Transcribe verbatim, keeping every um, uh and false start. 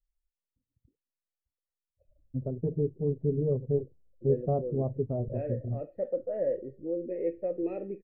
निकलते थे स्कूल के लिए और फिर एक साथ वापस आया करते थे। अच्छा, पता है स्कूल में एक साथ मार भी